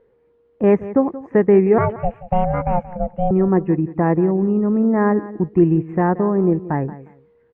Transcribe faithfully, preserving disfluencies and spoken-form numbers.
Esto se debió al sistema de escrutinio mayoritario uninominal utilizado en el país.